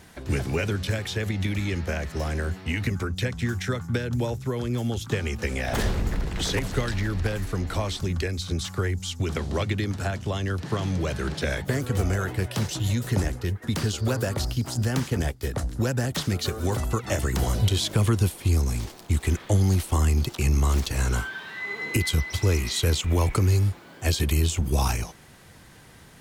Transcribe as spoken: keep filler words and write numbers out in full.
With WeatherTech's heavy-duty impact liner, you can protect your truck bed while throwing almost anything at it. Safeguard your bed from costly dents and scrapes with a rugged impact liner from WeatherTech. Bank of America keeps you connected because WebEx keeps them connected. WebEx makes it work for everyone. Discover the feeling you can only find in Montana. It's a place as welcoming as it is wild.